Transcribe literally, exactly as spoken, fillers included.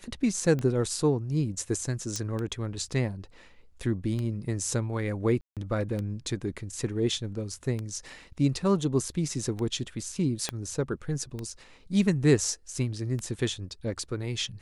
If it be said that our soul needs the senses in order to understand, through being in some way awakened by them to the consideration of those things, the intelligible species of which it receives from the separate principles, even this seems an insufficient explanation.